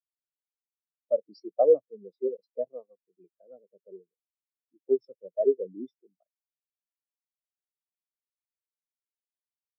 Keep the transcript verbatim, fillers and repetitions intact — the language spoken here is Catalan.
Participà en la fundació d'Esquerra Republicana de Catalunya i fou secretari de Lluís Companys.